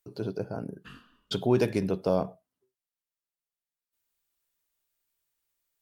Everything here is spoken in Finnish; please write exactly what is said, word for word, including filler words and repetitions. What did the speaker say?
että se tehdään. Se kuitenkin tota,